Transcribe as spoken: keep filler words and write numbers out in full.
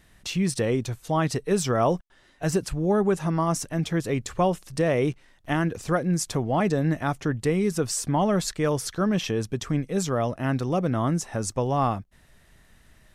Tuesday to fly to Israel as its war with Hamas enters a twelfth day and threatens to widen after days of smaller-scale skirmishes between Israel and Lebanon's Hezbollah.